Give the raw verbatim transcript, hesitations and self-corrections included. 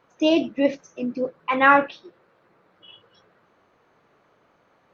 state drifts into anarchy.